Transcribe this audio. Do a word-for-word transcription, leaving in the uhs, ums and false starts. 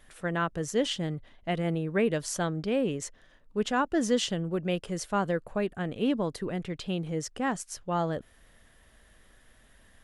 for an opposition at any rate of some days, which opposition would make his father quite unable to entertain his guests while it